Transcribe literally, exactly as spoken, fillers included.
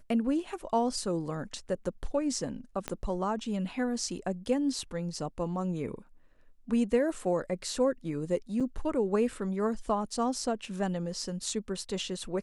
And we have also learnt that the poison of the Pelagian heresy again springs up among you. We therefore exhort you that you put away from your thoughts all such venomous and superstitious wickedness,